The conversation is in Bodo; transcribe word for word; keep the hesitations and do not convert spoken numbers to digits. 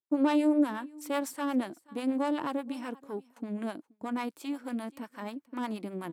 हुमायूंआ शेरशाहनो बेंगल आरो बिहारखौ खुंनो गनायथि होनो थाखाय मानिदोंमोन।